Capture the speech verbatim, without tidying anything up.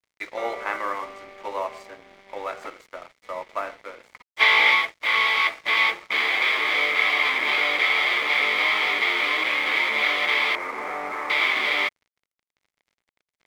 all hammer-ons and pull-offs and all that sort of stuff. So I'll play it first.